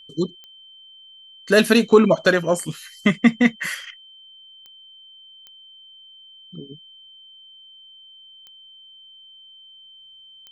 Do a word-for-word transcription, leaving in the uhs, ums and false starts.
تلاقي الفريق كله محترف اصلا.